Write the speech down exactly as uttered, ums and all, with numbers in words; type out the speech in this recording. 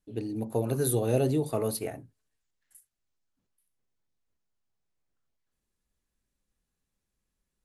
بالمكونات الصغيرة دي وخلاص يعني.